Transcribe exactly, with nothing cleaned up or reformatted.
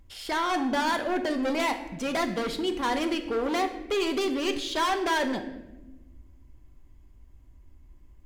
शानदार होटल मिलेआ ऐ जेह्ड़ा दर्शनी थाह्रें दे कोल ऐ ते एह्दे रेट शानदार न।